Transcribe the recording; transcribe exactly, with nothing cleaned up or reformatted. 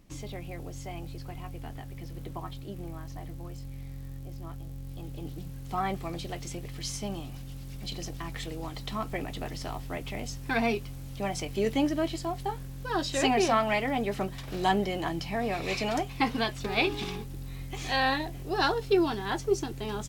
sitter here was saying she's quite happy about that because of a debauched evening last night. Her voice is not in, in, in fine form, and she'd like to save it for singing. And she doesn't actually want to talk very much about herself, right, Trace? Right. Do you want to say a few things about yourself, though? Well, sure. Singer-songwriter, and you're from London, Ontario, originally. That's right. uh, well, if you want to ask me something, I'll